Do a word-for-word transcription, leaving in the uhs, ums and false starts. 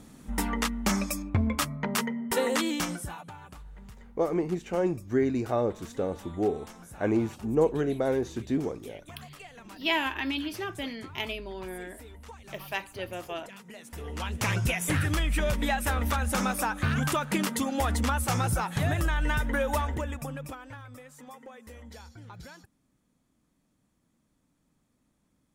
Well, I mean, he's trying really hard to start a war, and he's not really managed to do one yet. Yeah, I mean, he's not been any more effective of a... One can guess. You talking too much, massa massa.